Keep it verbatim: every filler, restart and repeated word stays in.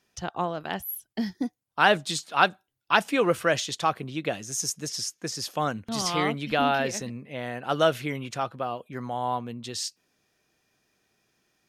to all of us. I've just, I've, I feel refreshed just talking to you guys. This is, this is, this is fun. Aww, just hearing you guys. You. And, and I love hearing you talk about your mom and just,